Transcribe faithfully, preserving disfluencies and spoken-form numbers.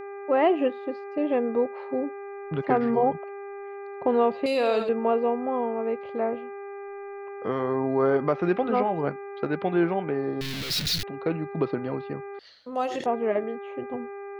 Ouais, je sais, j'aime beaucoup. De Ça quel me genre? manque. Qu'on en fait euh, de moins en moins hein, avec l'âge. Euh, ouais, bah ça dépend des Non, gens en vrai. Ça dépend des gens, mais si c'est ton cas, du coup, bah c'est le mien aussi. Hein. moi j'ai perdu l'habitude. hein.